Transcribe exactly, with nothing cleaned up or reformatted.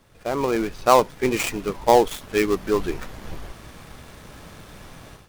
family without finishing the house they were building.